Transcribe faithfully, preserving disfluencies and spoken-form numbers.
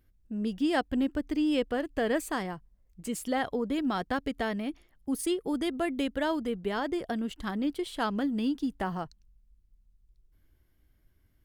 मिगी अपने भतरीए पर तरस आया जिसलै ओह्दे माता पिता ने उस्सी ओह्दे बड्डे भ्राऊ दे ब्याह् दे अनुश्ठानें च शामल नेईं कीता हा।